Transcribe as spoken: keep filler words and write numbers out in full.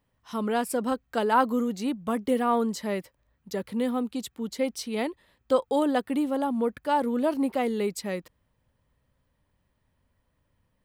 हमरा सभक कला गुरुजी बड़ डेराओन छथि। जखने हम किछु पूछैत छियनि तँ ओ लकड़ीवला मोटका रूलर निकालि लैत छथि।